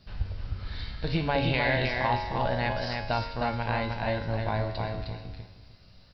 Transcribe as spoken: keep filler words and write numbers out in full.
Okay, my hair is awful and I have stuff around my eyes. I don't know why we're talking.